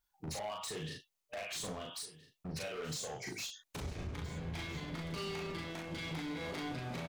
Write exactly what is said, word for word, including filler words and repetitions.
vaunted, excellent veteran soldiers.